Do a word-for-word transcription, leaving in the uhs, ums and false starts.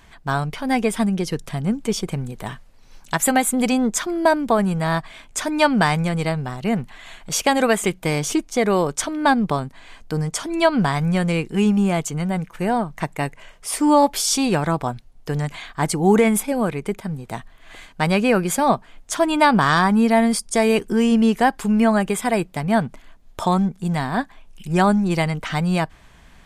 마음 편하게 사는 게 좋다는 뜻이 됩니다. 앞서 말씀드린 천만 번이나 천년 만년이란 말은 시간으로 봤을 때 실제로 천만 번 또는 천년 만년을 의미하지는 않고요. 각각 수없이 여러 번 또는 아주 오랜 세월을 뜻합니다. 만약에 여기서 천이나 만이라는 숫자의 의미가 분명하게 살아있다면 번이나 년이라는 단위 앞